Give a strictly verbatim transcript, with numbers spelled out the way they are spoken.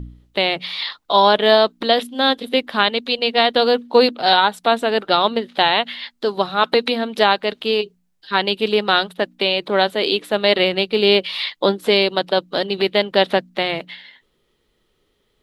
हैं। और प्लस ना जैसे खाने पीने का है तो अगर कोई अ, आसपास अगर गांव मिलता है तो वहां पे भी हम जा करके खाने के लिए मांग सकते हैं, थोड़ा सा एक समय रहने के लिए उनसे मतलब निवेदन कर सकते हैं।